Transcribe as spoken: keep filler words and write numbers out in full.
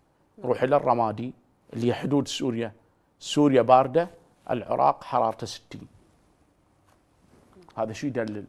روح إلى الرمادي اللي هي حدود سوريا، سوريا باردة، العراق حرارته ستين. هذا شو يدلل؟